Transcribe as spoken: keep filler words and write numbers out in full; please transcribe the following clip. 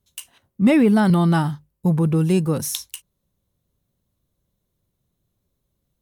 Maryland nọ na obodo Lagos.